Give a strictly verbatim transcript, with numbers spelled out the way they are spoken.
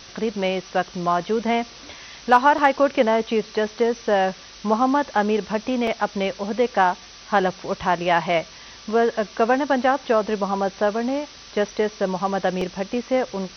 तकरीब में इस वक्त मौजूद हैं। लाहौर हाईकोर्ट के नए चीफ जस्टिस मोहम्मद अमीर भट्टी ने अपने ओहदे का हलफ उठा लिया है। गवर्नर पंजाब चौधरी मोहम्मद सरवर ने जस्टिस मोहम्मद अमीर भट्टी से उन